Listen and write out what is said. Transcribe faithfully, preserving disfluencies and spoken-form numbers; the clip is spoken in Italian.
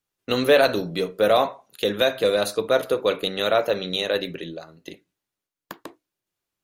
Non v'era dubbio, però, che il vecchio aveva scoperto qualche ignorata miniera di brillanti.